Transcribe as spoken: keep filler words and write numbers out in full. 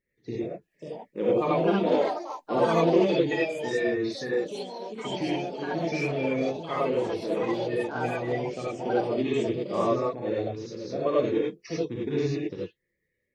E, Okan Buruk da Okan Buruk da bir e, işte çözümlü kadrosu yani şanslı yapabilir. Ağzından mesela bana göre çok büyük bir rezilliktir.